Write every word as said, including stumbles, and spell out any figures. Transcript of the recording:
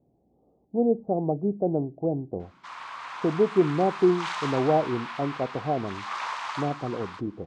Ngunit sa magitan ng kwento, subukin nating unawain ang katotohanan na paloob dito.